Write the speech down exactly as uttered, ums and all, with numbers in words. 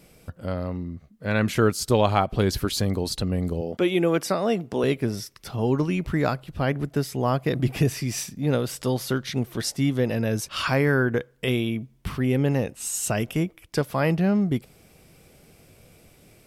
Um, and I'm sure it's still a hot place for singles to mingle. But, you know, it's not like Blake is totally preoccupied with this locket because he's, you know, still searching for Steven and has hired a preeminent psychic to find him. Be-